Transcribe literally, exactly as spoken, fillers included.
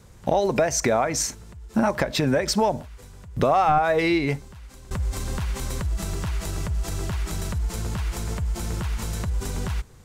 All the best, guys. And I'll catch you in the next one. Bye.